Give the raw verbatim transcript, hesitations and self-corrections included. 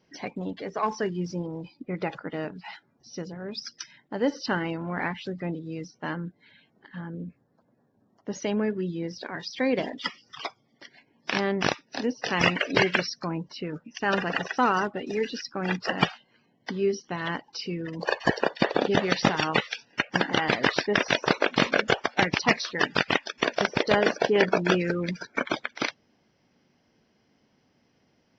technique is also using your decorative scissors. Now this time we're actually going to use them um, the same way we used our straight edge. And this time you're just going to, it sounds like a saw, but you're just going to use that to give yourself an edge. This, or texture, this does give you